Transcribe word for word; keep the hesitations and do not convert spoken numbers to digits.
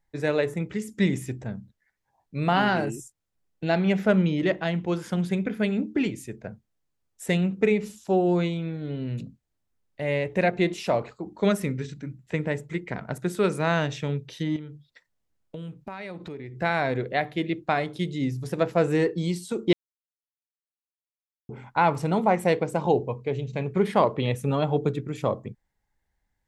ela é sempre explícita. Uhum. Mas, na minha família, a imposição sempre foi implícita. Sempre foi é, terapia de choque. Co- Como assim? Deixa eu te- tentar explicar. As pessoas acham que um pai autoritário é aquele pai que diz: você vai fazer isso e. Ah, você não vai sair com essa roupa, porque a gente tá indo pro shopping. Essa não é roupa de ir pro shopping.